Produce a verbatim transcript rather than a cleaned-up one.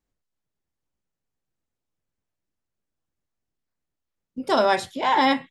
Então, eu acho que é.